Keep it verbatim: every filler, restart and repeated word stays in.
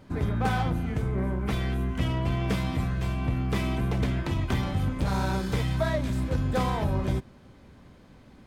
Think about you. Time to face the dawn.